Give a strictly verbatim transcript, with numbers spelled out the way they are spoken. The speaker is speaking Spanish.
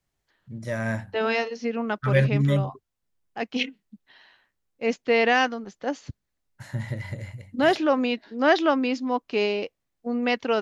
Ya. Te voy a decir una, A por ver, dime. ejemplo, aquí, este era, ¿dónde estás? No es lo mi- no es lo mismo que un metro